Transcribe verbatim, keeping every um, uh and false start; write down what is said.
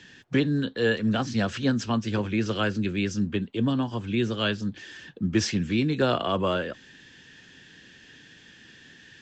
Bin äh, im ganzen Jahr vierundzwanzig auf Lesereisen gewesen, bin immer noch auf Lesereisen, ein bisschen weniger, aber